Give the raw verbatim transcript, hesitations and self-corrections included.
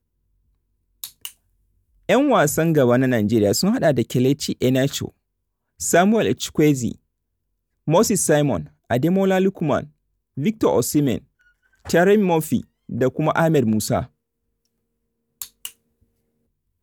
‘Yan wasan gaba na Najeriya sun haɗa da Kelechi Iheanacho, Samuel Chukwueze, Moses Simon, Ademola Lookman, Victor Osimhen, Terry Murphy da kuma Ahmed Musa.